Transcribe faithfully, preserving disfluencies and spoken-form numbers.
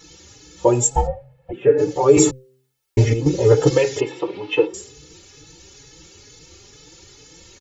For instance, should employees Mandarin and recommend places of interest.